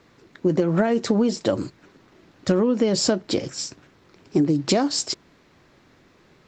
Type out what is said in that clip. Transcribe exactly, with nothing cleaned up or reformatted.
with the right wisdom to rule their subjects in the just